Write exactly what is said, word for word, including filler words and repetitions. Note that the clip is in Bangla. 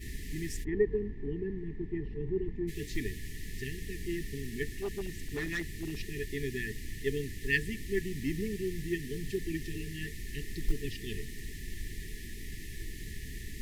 তিনি স্কেলেটন ওম্যান নাটকের সহ-রচয়িতা ছিলেন, যা তাকে দ্য মেট্রোপলিস প্লেরাইট পুরস্কার এনে দেয় এবং ট্র্যাজিক লেডি লিভিং রুম দিয়ে মঞ্চ পরিচালনায় আত্মপ্রকাশ করে।